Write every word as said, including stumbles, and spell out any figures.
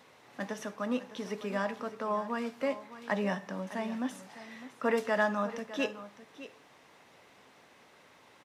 またそこに気づきがあることを覚えてありがとうございます。これからの時